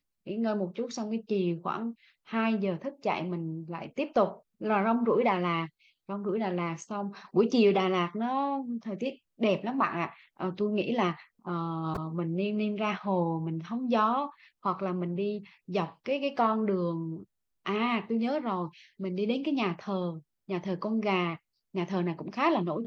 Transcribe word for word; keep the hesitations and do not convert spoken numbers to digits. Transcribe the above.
nghỉ ngơi một chút, xong cái chiều khoảng hai giờ thức dậy mình lại tiếp tục là rong ruổi Đà Lạt. Rong ruổi Đà Lạt xong buổi chiều Đà Lạt nó thời tiết đẹp lắm bạn ạ. Ờ, tôi nghĩ là ờ, mình nên nên ra hồ mình hóng gió, hoặc là mình đi dọc cái cái con đường. À tôi nhớ rồi, mình đi đến cái nhà thờ nhà thờ con gà. Nhà thờ này cũng khá là nổi